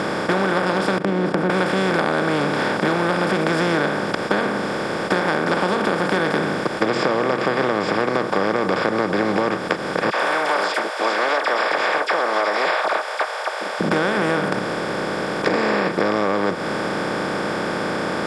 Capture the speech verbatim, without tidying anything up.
اليوم اللي احنا مثلا سافرنا فيه العالمين، اليوم اللي احنا في الجزيرة، فاهم؟ لحظات تبقى فاكرها كده. لسه هقول لك، فاكر لما سافرنا القاهرة ودخلنا دريم بارك وزميلك كان بيركب المراجيح؟ جمال يا ابني. يا نهار أبيض.